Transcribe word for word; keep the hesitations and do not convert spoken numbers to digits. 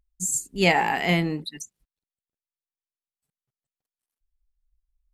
Yeah, and just